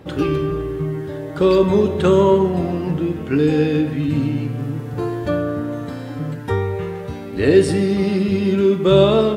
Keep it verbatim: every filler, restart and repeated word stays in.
Comme autant de plaies vives, des îles bas